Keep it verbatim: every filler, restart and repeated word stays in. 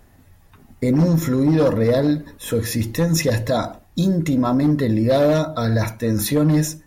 En un fluido real, su existencia está íntimamente ligada a las tensiones